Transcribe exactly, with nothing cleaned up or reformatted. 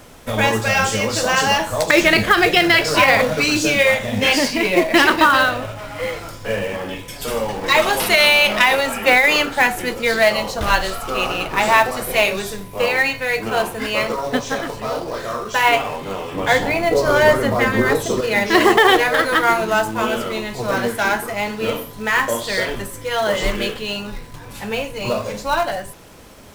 Impressed by all the enchiladas? Are you gonna come again next year? I will be here next year. I will say I was very impressed with your red enchiladas, Katie. I have to say it was very, very close in the end. But our green enchiladas is a family recipe. I mean, you can never go wrong with Las Palmas green enchilada sauce, and we've mastered the skill in making amazing enchiladas.